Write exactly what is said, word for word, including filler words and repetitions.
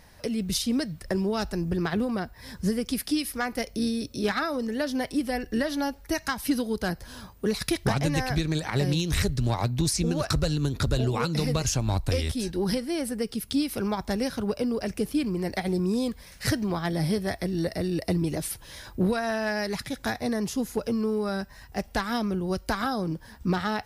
اللي باش يمد المواطن بالمعلومه زاد كيف كيف معناتها يعاون اللجنه اذا اللجنه تقع في ضغوطات. والحقيقه وعدد كبير من الاعلاميين خدموا على الدوسي من قبل من قبل وعندهم برشا معطيات اكيد. وهذا زاد كيف كيف المعطى الاخر وانه الكثير من الاعلاميين خدموا على هذا الملف. والحقيقه انا نشوف انه التعامل والتعاون مع